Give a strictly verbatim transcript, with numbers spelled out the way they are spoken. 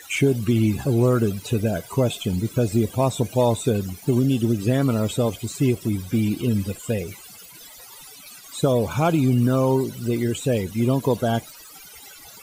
should be alerted to that question, because the Apostle Paul said that we need to examine ourselves to see if we be in the faith. So how do you know that you're saved? You don't go back